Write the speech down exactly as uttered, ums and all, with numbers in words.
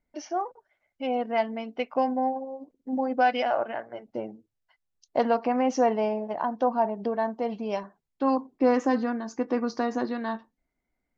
Eso, eh, realmente como muy variado, realmente. Es lo que me suele antojar durante el día. ¿Tú qué desayunas? ¿Qué te gusta desayunar?